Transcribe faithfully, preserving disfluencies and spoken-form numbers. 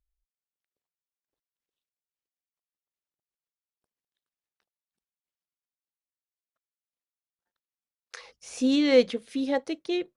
Sí, de hecho, fíjate que